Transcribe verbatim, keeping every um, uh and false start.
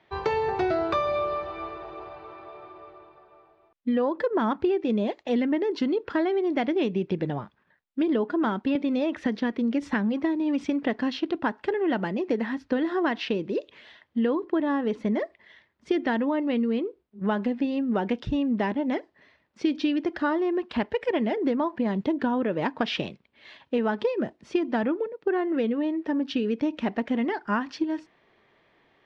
ලෝක මාපිය දිනය එළඹෙන ජුනි පළවෙනිදාට යෙදී තිබෙනවා. මේ ලෝක මාපිය දිනය එක්සත් ජාතීන්ගේ සංවිධානය විසින් ප්‍රකාශයට පත් කරනු ලබන්නේ දෙදහස් දොළහ වර්ෂයේදී ලොව පුරා වෙසෙන සිය දරුවන් වෙනුවෙන් වගවීම් වගකීම් දරන සිය ජීවිත කාලයම කැප කරන දෙමව්පියන්ට ගෞරවයක් වශයෙන්. ඒ වගේම සිය දරු මුණුපුරන් වෙනුවෙන් තම ජීවිතය කැප කරන ආච්චිලා